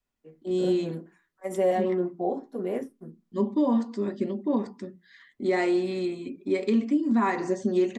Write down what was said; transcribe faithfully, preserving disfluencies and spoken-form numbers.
E, Uhum. Mas é aí no Porto mesmo? No Porto, aqui no Porto. E aí, e ele tem vários, assim, ele